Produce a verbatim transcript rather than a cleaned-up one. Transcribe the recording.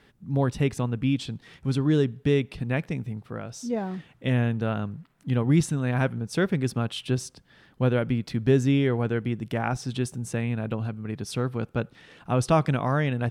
more takes on the beach. And it was a really big connecting thing for us. Yeah. And, um, you know, recently I haven't been surfing as much, just whether I be too busy or whether it be the gas is just insane. I don't have anybody to surf with. But I was talking to Arian, and I